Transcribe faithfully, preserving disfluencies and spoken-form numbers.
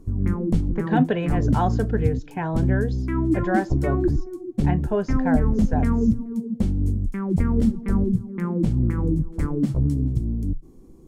The company has also produced calendars, address books, and postcard sets.